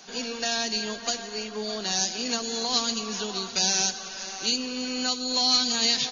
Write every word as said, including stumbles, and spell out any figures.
إلا ليقربونا إلى الله زلفى إن الله يحب